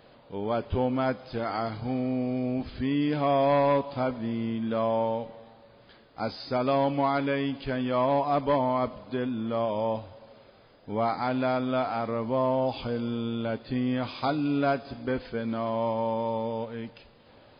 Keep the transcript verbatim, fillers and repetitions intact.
و تمتعه فیها طویلا. السلام علیک یا ابا عبدالله و علی الارواح التي حلت بفنائک.